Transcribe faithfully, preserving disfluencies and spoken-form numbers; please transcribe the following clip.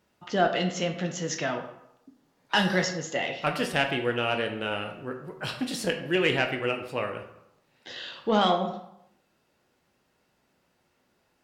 up in San Francisco on Christmas Day. I'm just happy we're not in, uh, we're, I'm just really happy we're not in Florida. Well,